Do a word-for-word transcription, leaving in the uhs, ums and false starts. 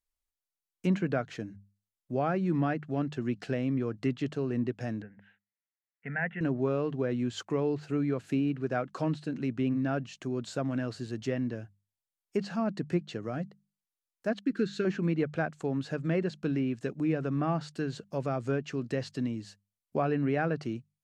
Introduction: Why you might want to reclaim your digital independence. Imagine a world where you scroll through your feed without constantly being nudged towards someone else's agenda. It's hard to picture, right? That's because social media platforms have made us believe that we are the masters of our virtual destinies, while in reality,